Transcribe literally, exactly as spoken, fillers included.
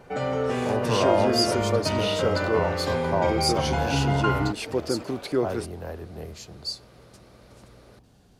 tysiąc dziewięćset dwudziestego do trzydziestu dziewięciu, potem krótki okres